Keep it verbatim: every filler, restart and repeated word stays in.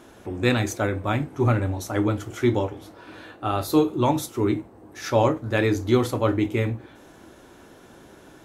Then I started buying two hundred milliliters. I went through three bottles. Uh, so long story short, that is Dior Sauvage became